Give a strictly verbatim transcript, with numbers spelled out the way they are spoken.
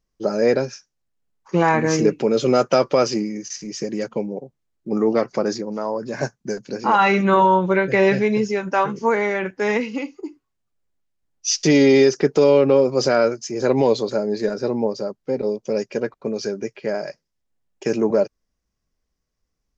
laderas. Y Claro, si le y pones una tapa, sí, sí sería como un lugar parecido a una olla de presión. ay no, pero qué definición tan fuerte. Sí, es que todo no, o sea, sí es hermoso, o sea, mi ciudad es hermosa, pero, pero hay que reconocer de que hay, que es lugar.